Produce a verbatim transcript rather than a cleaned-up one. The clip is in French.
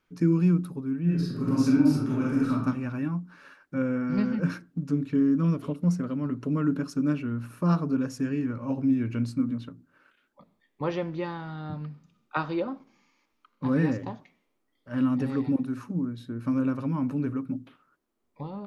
théories autour de lui, potentiellement ça pourrait être un Targaryen. Euh, donc euh, non, non, franchement, c'est vraiment le, pour moi le personnage euh, phare de la série, euh, hormis euh, Jon Snow, bien sûr. Moi, j'aime bien Arya, Arya Ouais, Stark. elle a un Euh, développement de fou. euh, ce- Enfin, elle a vraiment un bon développement. ouais,